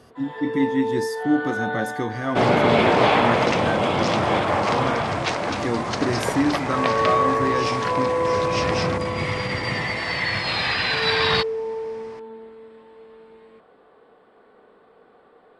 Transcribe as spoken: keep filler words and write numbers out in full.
Tenho que pedir desculpas, rapaz, que eu realmente não tenho uma atividade para fazer agora. Eu preciso dar uma pausa e a gente continua.